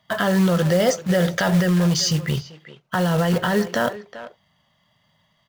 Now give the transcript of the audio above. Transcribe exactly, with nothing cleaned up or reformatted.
al nord-est del cap del municipi, a la vall alta